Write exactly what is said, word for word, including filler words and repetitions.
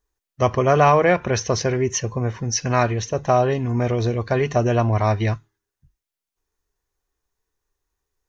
Dopo la laurea prestò servizio come funzionario statale in numerose località della Moravia.